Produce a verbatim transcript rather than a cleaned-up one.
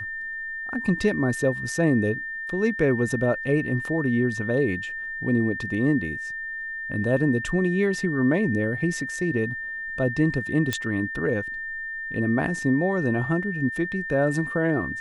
I content myself with saying that Felipe was about eight and forty years of age when he went to the Indies, and that in the twenty years he remained there he succeeded, by dint of industry and thrift, in amassing more than a hundred and fifty thousand crowns.